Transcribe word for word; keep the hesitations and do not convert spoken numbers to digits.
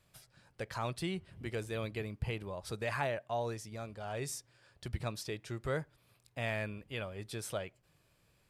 the county because they weren't getting paid well. So they hired all these young guys to become state trooper. And, you know, it's just like,